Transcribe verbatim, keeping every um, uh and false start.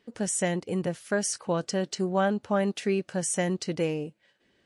percent in the first quarter to one point three percent today.